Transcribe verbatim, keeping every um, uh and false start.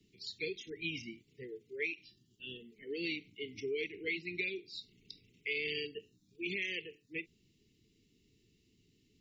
Goats were easy. They were great. Um, I really enjoyed raising goats. And we had maybe